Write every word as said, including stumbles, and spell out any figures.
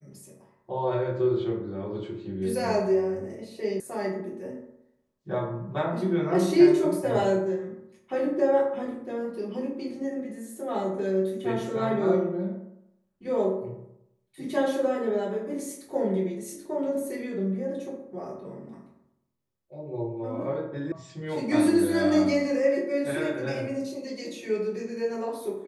mesela. Aa evet, o da çok güzel. O da çok iyi bir yapım. Güzeldi yani. Şey saydı bir de. Ya ben bir Ha, dönem şeyi çok kendim... Heh, severdim. Haluk Levent, Haluk Levent diyorum. Haluk Bilginer'in bir dizisi vardı. Türkan Şoray'la Beşlenler oynuyor. mi? Yok. Türkan Şoray'la beraber böyle sitcom gibiydi. Sitcomları seviyordum. Bir ara çok vardı onlar. Allah Allah. Ama Evet, dediğin isim şey, yok bende gözünüzün önüne ya. gelir. Evet, böyle Evet, sürekli bir evet. evin içinde geçiyordu. Birilerine laf sokuyor.